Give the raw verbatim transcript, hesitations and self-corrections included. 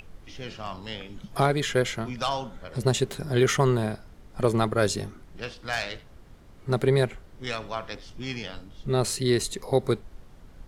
А вишеша значит лишенное разнообразия. Например, у нас есть опыт